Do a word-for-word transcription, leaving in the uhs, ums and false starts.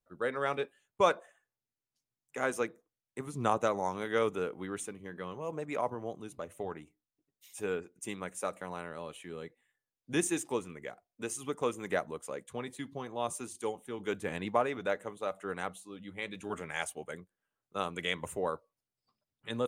writing around it. But guys, like, it was not that long ago that we were sitting here going, well, maybe Auburn won't lose by forty to a team like South Carolina or L S U. Like, this is closing the gap. This is what closing the gap looks like. twenty-two point losses don't feel good to anybody, but that comes after an absolute, you handed Georgia an ass whooping um, the game before. And let's